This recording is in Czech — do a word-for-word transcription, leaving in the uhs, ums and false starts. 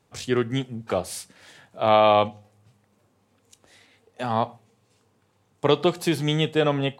přírodní úkaz. A, a proto chci zmínit jenom něk,